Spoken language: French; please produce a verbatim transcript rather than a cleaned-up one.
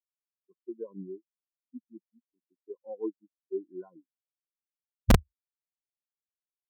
Sur ce dernier, toutes les pistes ont été enregistrées live.